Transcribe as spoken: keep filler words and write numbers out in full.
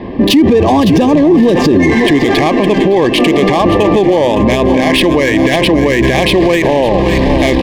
Cupid on Donner and Blitzen. To the top of the porch, to the tops of the wall. Now dash away, dash away, dash away all. As